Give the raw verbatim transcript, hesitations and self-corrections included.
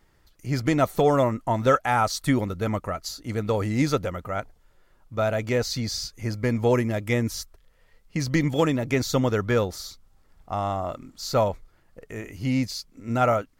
he's been a thorn on, on their ass, too, on the Democrats, even though he is a Democrat. But I guess he's he's been voting against he's been voting against some of their bills. Um, so he's not a